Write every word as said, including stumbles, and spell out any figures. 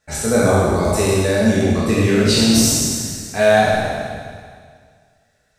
Det var boka til, nye boka til Jørn Kjos. Eh,